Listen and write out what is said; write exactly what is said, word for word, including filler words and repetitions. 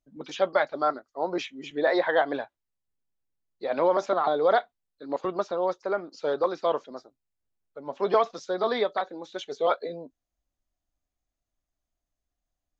متشبع تماما، هو مش مش بيلاقي اي حاجه يعملها. يعني هو مثلا على الورق المفروض مثلا هو استلم صيدلي صرف مثلا، فالمفروض يقعد في الصيدليه بتاعه المستشفى، سواء إن